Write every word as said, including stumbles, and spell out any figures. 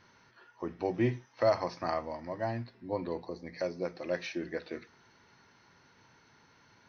hogy Bobby, felhasználva a magányt, gondolkozni kezdett a legsürgetőbb